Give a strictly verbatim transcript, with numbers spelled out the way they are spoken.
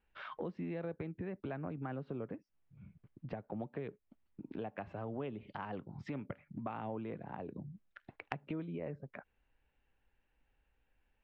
O si de repente de plano hay malos olores, ya como que la casa huele a algo, siempre va a oler a algo. ¿A qué olía esa casa?